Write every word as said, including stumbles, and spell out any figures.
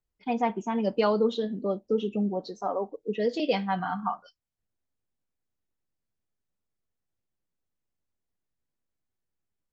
看一下底下那个标都是很多都是中国制造的，我我觉得这一点还蛮好的。